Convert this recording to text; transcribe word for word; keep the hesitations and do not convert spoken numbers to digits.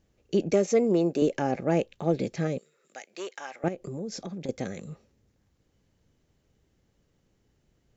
It doesn't mean they are right all the time, but they are right most of the time.